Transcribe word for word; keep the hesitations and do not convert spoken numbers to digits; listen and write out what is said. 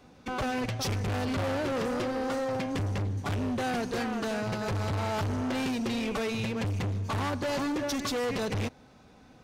పక్షికలో అండదండ అన్ని నీవై ఆదరించు చేదతి